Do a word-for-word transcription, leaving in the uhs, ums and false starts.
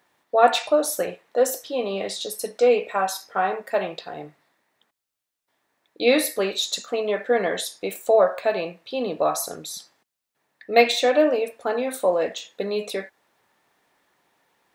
Watch closely. This peony is just a day past prime cutting time. Use bleach to clean your pruners before cutting peony blossoms. Make sure to leave plenty of foliage beneath your